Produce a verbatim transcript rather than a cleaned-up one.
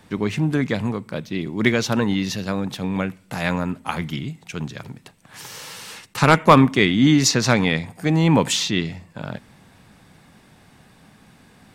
그리고 힘들게 하는 것까지 우리가 사는 이 세상은 정말 다양한 악이 존재합니다. 타락과 함께 이 세상에 끊임없이